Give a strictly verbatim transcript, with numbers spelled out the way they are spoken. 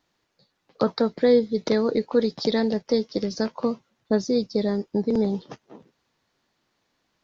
autoplay video ikurikira ndatekereza ko ntazigera mbimenya